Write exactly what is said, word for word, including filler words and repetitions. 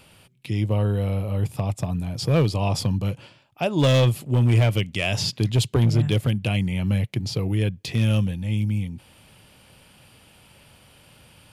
gave our uh, our thoughts on that. So that was awesome. But I love when we have a guest. It just brings yeah. a different dynamic. And so we had Tim and Amy and